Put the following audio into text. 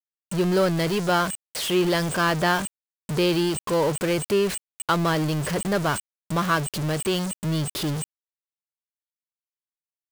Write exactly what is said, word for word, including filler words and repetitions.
ꯌꯨꯝꯂꯣꯟꯅꯔꯤꯕ Shri ꯂꯪꯀꯥꯗ dairy cooperative ꯑꯃ ꯂꯤꯡꯈꯠꯅꯕ ꯃꯍꯥꯛꯀꯤ ꯃꯇꯦꯡ ꯅꯤꯈꯤ꯫